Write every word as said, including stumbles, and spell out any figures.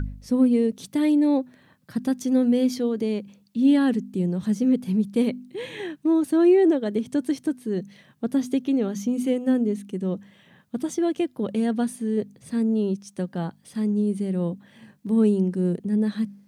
そういう機体の形の名称で イーアール っていうのを初めて見て、もうそういうのがね一つ一つ私的には新鮮なんですけど、私は結構エアバスさんにーいちとかさんにーゼロ、ボーイングななはち